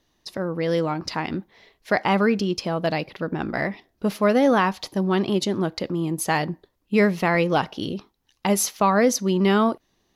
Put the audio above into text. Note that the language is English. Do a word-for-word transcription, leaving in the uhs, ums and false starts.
for a really long time, for every detail that I could remember. Before they left, the one agent looked at me and said, "You're very lucky. As far as we know,